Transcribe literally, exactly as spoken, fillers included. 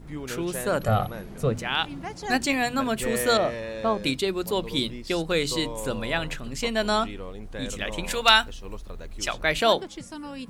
出色的作家。那既然那么出色，到底这部作品又会是怎么样呈现的呢？一起来听说吧。小怪兽